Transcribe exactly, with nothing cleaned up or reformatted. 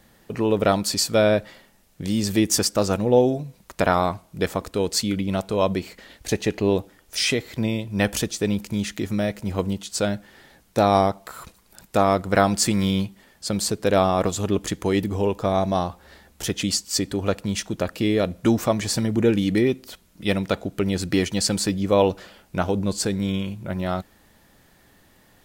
v rámci své výzvy Cesta za nulou, která de facto cílí na to, abych přečetl všechny nepřečtené knížky v mé knihovničce, tak, tak v rámci ní jsem se teda rozhodl připojit k holkám a přečíst si tuhle knížku taky a doufám, že se mi bude líbit. Jenom tak úplně zběžně jsem se díval na hodnocení, na nějak